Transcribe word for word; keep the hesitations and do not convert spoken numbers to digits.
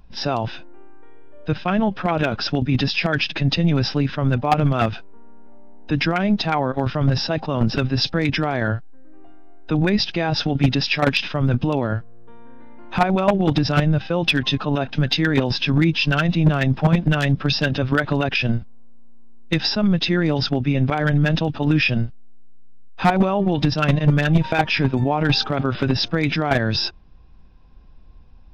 self. The final products will be discharged continuously from the bottom of the drying tower or from the cyclones of the spray dryer. The waste gas will be discharged from the blower. Highwell will design the filter to collect materials to reach ninety-nine point nine percent of recollection. If some materials will be environmental pollution, Highwell will design and manufacture the water scrubber for the spray dryers.